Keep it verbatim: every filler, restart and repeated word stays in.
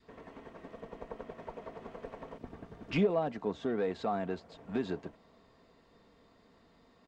Geological Survey scientists visit the